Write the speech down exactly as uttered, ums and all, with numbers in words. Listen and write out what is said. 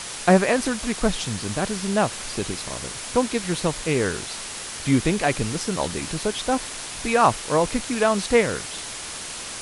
I have answered three questions, and that is enough, said his father. Don't give yourself airs. Do you think I can listen all day to such stuff? Be off, or I'll kick you downstairs.